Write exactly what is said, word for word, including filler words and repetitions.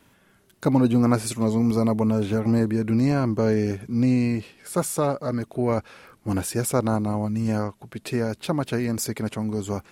Kama unajiunga nasi, tunazungumza na Bwana Germain Biadunia ambaye ni sasa amekuwa mwanasiasa na anawania kupitia chama cha A N C kinachoongozwa